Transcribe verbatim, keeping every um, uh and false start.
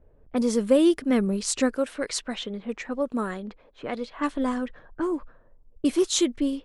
And as a vague memory struggled for expression in her troubled mind, she added half aloud, "Oh, if it should be..."